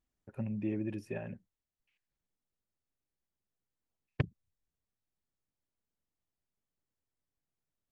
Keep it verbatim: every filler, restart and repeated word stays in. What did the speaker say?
yakınım diyebiliriz yani.